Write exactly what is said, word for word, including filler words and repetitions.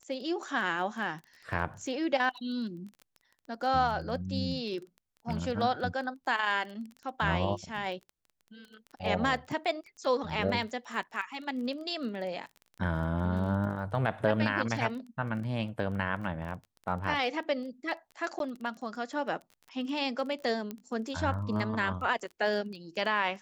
ซีอิ๊วขาวค่ะครับซีอิ๊วดำแล้วก็อืรสดีมผอ่งชูรสแล้วาก็น้ำตาลเข้าไปอ๋อใช่อืมแออ๋อมอะถ้าเป็นสูตรของแอมแอเริ่มมจะผัดผักให้มันนิ่มๆเลยอ่ะอ่อืมาต้องแบบเติมถ้าเป็นคุณน้ำไหมครับแชมป์ถ้ามันแห้งเติมน้ำหน่อยไหมครับตอนผัใช่ดถ้าเป็นถ้าถ้าคนบางคนเขาชอบแบบแห้งๆก็ไม่เติมคนที่อ๋ชอบกินน้ำอๆเขาอาจจะเติมอย่างนี้ก็ได้